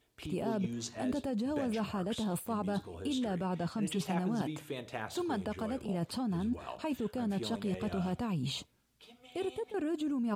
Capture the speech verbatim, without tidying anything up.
اكتئاب أن تتجاوز حالتها الصعبة إلا بعد خمس سنوات، ثم انتقلت إلى تونان حيث كانت شقيقتها تعيش. ارتدى الرجل